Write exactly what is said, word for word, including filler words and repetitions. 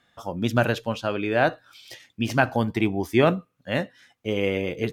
misma responsabilidad, misma contribución, ¿eh? Eh, es,